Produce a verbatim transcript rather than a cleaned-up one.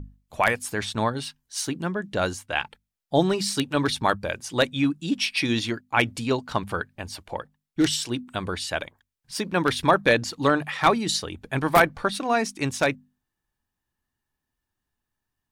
quiets their snores, Sleep Number does that. Only Sleep Number smart beds let you each choose your ideal comfort and support, your Sleep Number setting. Sleep Number smart beds learn how you sleep and provide personalized insight